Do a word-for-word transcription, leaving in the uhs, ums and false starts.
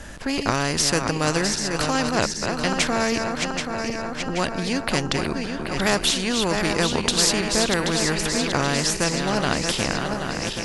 Three eyes, said the mother. Climb up and try what you can do. Perhaps you will be able to see better with your three eyes than one eye can.